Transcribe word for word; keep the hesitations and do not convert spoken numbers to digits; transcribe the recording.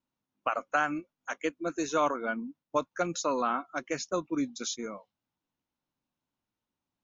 Per tant, aquest mateix òrgan pot cancel·lar aquesta autorització.